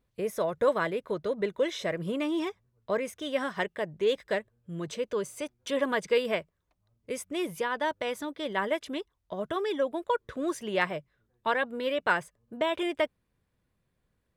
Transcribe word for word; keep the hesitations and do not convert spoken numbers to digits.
इस ऑटो वाले को तो बिलकुल शर्म ही नहीं है और इसकी यह हरकत देखकर मुझे तो इससे चिढ़ मच गई है। इसने ज़्यादा पैसों के लालच में ऑटो में लोगों को ठूंस लिया है और अब मेरे पास बैठने तक